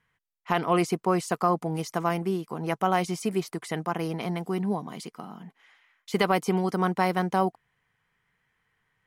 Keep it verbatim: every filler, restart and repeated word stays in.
Hän olisi poissa kaupungista vain viikon ja palaisi sivistyksen pariin ennen kuin huomaisikaan. Sitä paitsi muutaman päivän tauko